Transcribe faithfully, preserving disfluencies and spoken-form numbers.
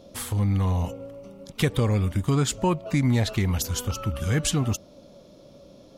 και το ρόλο του οικοδεσπότη, μιας και είμαστε στο στούντιο Ε, το